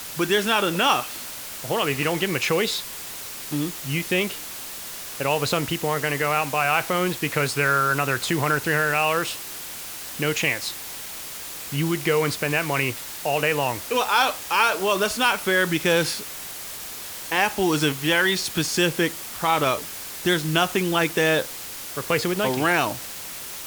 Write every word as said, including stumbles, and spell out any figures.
But there's not enough. Well, hold on. If you don't give them a choice, mm-hmm. you think that all of a sudden people aren't going to go out and buy iPhones because they're another two hundred dollars, three hundred dollars? No chance. You would go and spend that money all day long. Well, I, I, well, that's not fair because Apple is a very specific product. There's nothing like that. Replace it with Nike. Around.